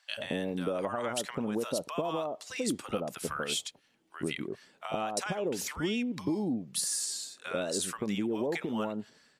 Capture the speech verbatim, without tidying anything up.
And uh, uh, Harlow coming with us. Bubba, please put up the first review. Uh, titled Three Boobs. Uh, this is from the Awoken one.